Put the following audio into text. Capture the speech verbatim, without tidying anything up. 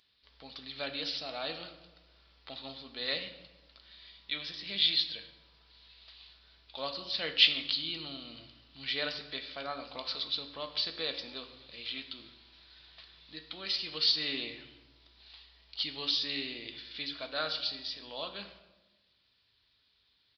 ponto livraria saraiva ponto com ponto br e você se registra. Coloca tudo certinho aqui, não, não gera C P F, faz nada, não, coloca o seu, seu próprio C P F, entendeu? R G e tudo. Depois que você que você fez o cadastro, você se loga.